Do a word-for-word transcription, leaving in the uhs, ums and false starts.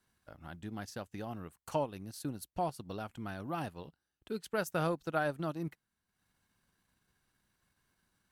I do myself the honor of calling as soon as possible after my arrival to express the hope that I have not inc-